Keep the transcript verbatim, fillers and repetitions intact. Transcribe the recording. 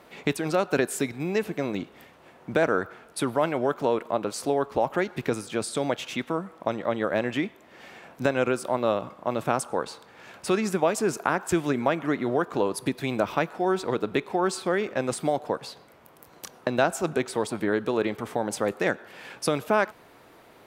It turns out that it's significantly better to run a workload on a slower clock rate because it's just so much cheaper on your, on your energy than it is on a, on a fast cores. So these devices actively migrate your workloads between the high cores, or the big cores, sorry, and the small cores. And that's a big source of variability in performance right there. So in fact,